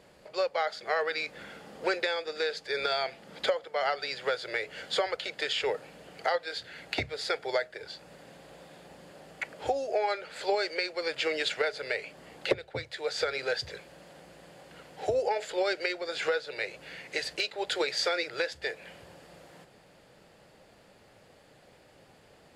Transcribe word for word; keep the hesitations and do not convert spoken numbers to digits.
Blood Boxing already went down the list and um, talked about Ali's resume, so I'm going to keep this short. I'll just keep it simple like this. Who on Floyd Mayweather Junior's resume can equate to a Sonny Liston? Who on Floyd Mayweather's resume is equal to a Sonny Liston?